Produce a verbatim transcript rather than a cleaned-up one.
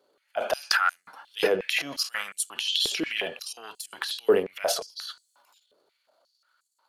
At that time, they had two cranes which distributed coal to exporting vessels.